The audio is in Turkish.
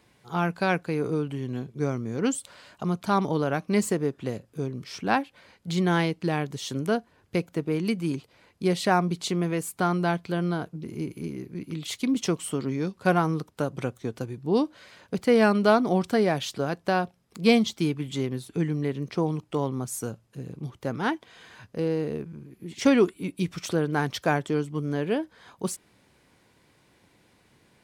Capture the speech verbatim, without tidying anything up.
arka arkaya öldüğünü görmüyoruz. Ama tam olarak ne sebeple ölmüşler, cinayetler dışında pek de belli değil. Yaşam biçimi ve standartlarına ilişkin birçok soruyu karanlıkta bırakıyor tabii bu. Öte yandan orta yaşlı, hatta genç diyebileceğimiz ölümlerin çoğunlukta olması e, muhtemel. E, şöyle ipuçlarından çıkartıyoruz bunları. O